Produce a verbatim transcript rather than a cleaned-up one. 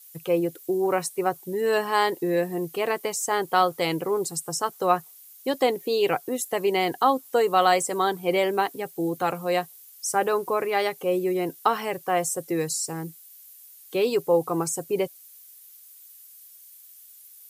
Keijut uurastivat myöhään yöhön kerätessään talteen runsasta satoa, joten Fiira ystävineen auttoi valaisemaan hedelmä- ja puutarhoja sadonkorjaaja Keijujen ahertaessa työssään. Keijupoukamassa pidettiin